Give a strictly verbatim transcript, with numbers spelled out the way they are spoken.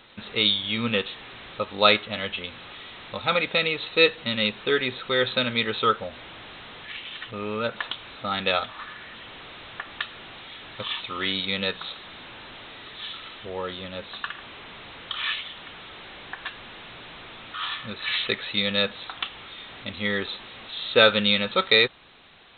a unit of light energy. Well, how many pennies fit in a thirty square centimeter circle? Let's find out. That's three units, four units, there's six units, and here's seven units. Okay.